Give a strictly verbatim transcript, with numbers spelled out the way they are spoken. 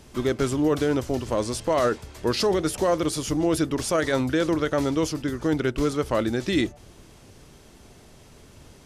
Duke pezulluar deri në fund të fazës parë, por shokët e skuadrës së sulmuesit Dursak janë mbledhur dhe kanë vendosur të kërkojnë drejtuesve faljen e tij.